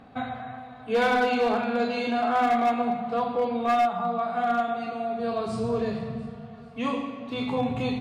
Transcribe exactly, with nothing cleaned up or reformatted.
يا أيها الذين آمنوا اتقوا الله وآمنوا برسوله يؤتكم كتابا